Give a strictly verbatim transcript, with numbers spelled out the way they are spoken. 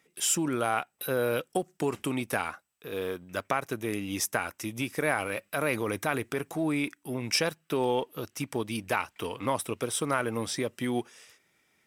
sulla eh, opportunità eh, da parte degli stati di creare regole tali per cui un certo eh, tipo di dato nostro personale non sia più